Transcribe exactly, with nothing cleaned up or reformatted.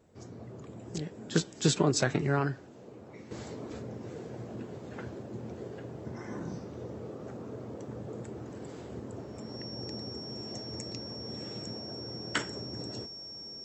Yeah, just, just one second, Your Honor.